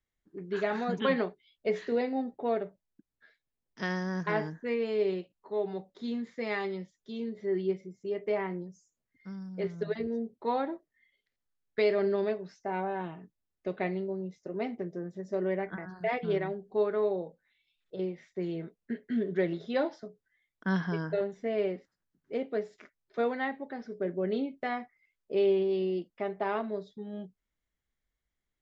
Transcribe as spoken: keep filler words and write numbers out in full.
Digamos, bueno, estuve en un coro Ajá. hace como quince años, quince, diecisiete años. Estuve Mm, en un coro, pero no me gustaba tocar ningún instrumento, entonces solo era cantar y era ajá. un coro este, religioso. Ajá. Entonces, eh, pues fue una época súper bonita. Eh, cantábamos